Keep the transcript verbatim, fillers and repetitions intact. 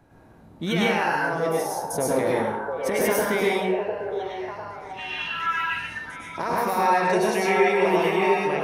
Yeah, it's, it's okay. Say something. I'm fine, just dreaming with you.